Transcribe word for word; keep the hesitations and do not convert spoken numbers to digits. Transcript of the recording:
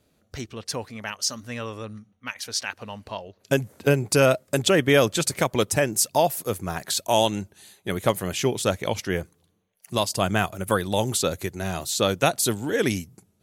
people are talking about something other than Max Verstappen on pole. And and uh, and J B L, just a couple of tenths off of Max on, you know, we come from a short circuit Austria last time out and a very long circuit now. So that's a really